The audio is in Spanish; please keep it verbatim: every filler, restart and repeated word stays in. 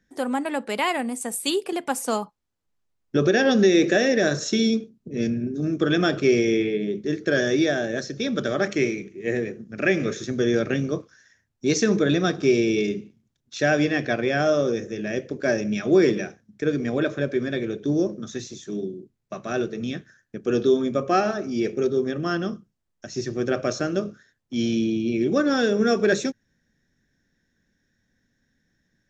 Tu hermano lo operaron, ¿es así? ¿Qué le pasó? Lo operaron de cadera, sí, en un problema que él traía de hace tiempo. ¿Te acordás que es Rengo? Yo siempre le digo Rengo. Y ese es un problema que ya viene acarreado desde la época de mi abuela. Creo que mi abuela fue la primera que lo tuvo, no sé si su papá lo tenía. Después lo tuvo mi papá y después lo tuvo mi hermano. Así se fue traspasando. Y bueno, una operación